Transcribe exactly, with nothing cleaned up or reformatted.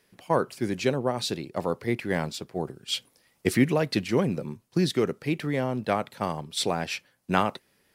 part through the generosity of our Patreon supporters. If you'd like to join them, please go to patreon.com slash not